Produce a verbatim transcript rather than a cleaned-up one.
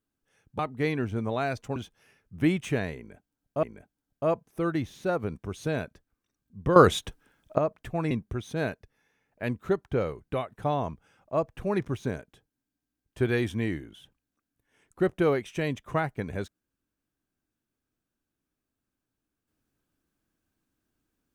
Top gainers in the last twenty. V-Chain up, up thirty-seven percent. Burst up twenty percent. And Crypto dot com up twenty percent. Today's news. Crypto exchange Kraken has